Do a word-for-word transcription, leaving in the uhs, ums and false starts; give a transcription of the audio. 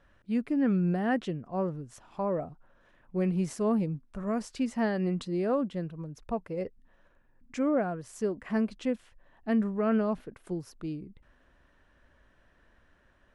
You can imagine Oliver's horror when he saw him thrust his hand into the old gentleman's pocket, draw out a silk handkerchief, and run off at full speed.